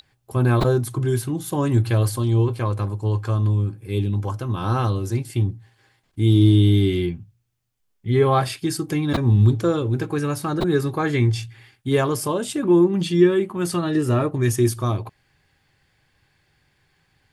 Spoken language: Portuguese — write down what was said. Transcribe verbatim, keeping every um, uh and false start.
quando ela descobriu isso num sonho, que ela sonhou que ela tava colocando ele no porta-malas, enfim. E, e eu acho que isso tem, né, muita, muita coisa relacionada mesmo com a gente. E ela só chegou um dia e começou a analisar, eu conversei isso com a,